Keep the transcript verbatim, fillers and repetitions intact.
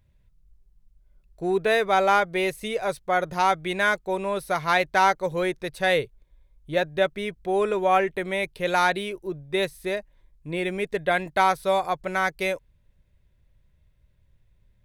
कूदयवला बेसी स्पर्धा बिना कोनो सहायताक होइत छै, यद्यपि पोल वॉल्टमे खेलाड़ी उद्देश्य निर्मित डण्टासँ अपनाकेँ ऊपर उठबैत छथि।